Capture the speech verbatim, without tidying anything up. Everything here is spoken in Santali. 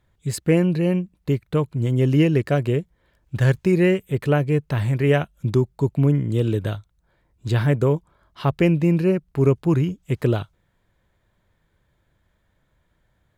ᱥᱯᱮᱱ ᱨᱮᱱ ᱴᱤᱠᱴᱚᱠ ᱧᱮᱧᱮᱞᱤᱭᱟᱹ ᱞᱮᱠᱟᱜᱮ ᱫᱷᱟᱹᱨᱛᱤ ᱨᱮ ᱮᱠᱞᱟᱜᱮ ᱛᱟᱦᱮᱱ ᱨᱮᱭᱟᱜ ᱫᱩᱠ ᱠᱩᱠᱢᱩᱧ ᱧᱮᱞ ᱞᱮᱫᱟ, ᱡᱟᱦᱟᱸᱭ ᱫᱚ ᱦᱟᱯᱮᱱ ᱫᱤᱱ ᱨᱮ ᱯᱩᱨᱟᱹᱯᱩᱨᱤ ᱮᱠᱞᱟ ᱾